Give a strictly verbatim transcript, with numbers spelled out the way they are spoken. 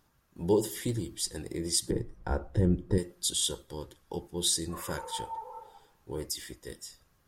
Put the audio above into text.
Both Philip and Elizabeth, attempted to support opposing factions, were defeated.